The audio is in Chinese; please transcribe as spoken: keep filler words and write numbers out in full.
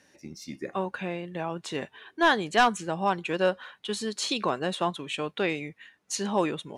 进气这样。OK， 了解。那你这样子的话，你觉得就是企管在双主修对于之后有什么